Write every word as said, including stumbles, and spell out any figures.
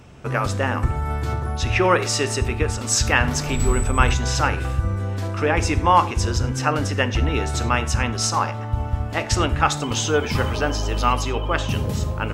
goes down. Security certificates and scans keep your information safe. Creative marketers and talented engineers to maintain the site. Excellent customer service representatives answer your questions, and